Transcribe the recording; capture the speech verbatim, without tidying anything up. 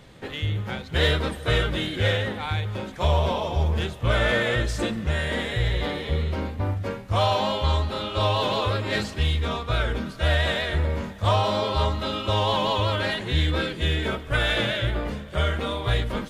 He has never failed me yet. I just call his blessed name. Call on the Lord, yes, leave your burdens there. Call on the Lord and he will hear your prayer. Turn away from